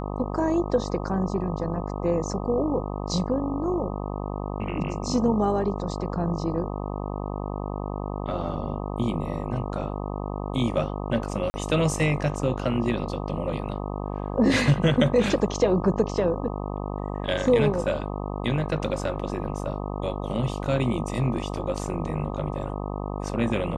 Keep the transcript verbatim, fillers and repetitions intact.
都会として感じるんじゃなくて、そこを自分の家の周りとして感じる。ああ、いいね。なんかいいわ。なんかその人の生活を感じるのちょっとおもろいよな。ちょっと来ちゃう、グッと来ちゃう。そう。なんかさ、夜中とか散歩しててもさ、わ、この光に全部人が住んでんのかみたいな。それぞれの